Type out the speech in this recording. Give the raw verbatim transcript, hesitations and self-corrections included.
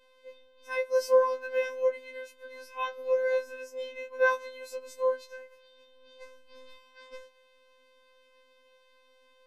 Tankless or on-demand water heaters produce hot water as it is needed without the use of a storage tank.